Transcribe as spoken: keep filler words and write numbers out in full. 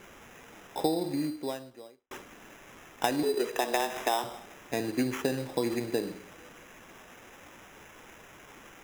Kobe Tuan Joyce, Ali Iskandar Shah, and Vincent Hoisington.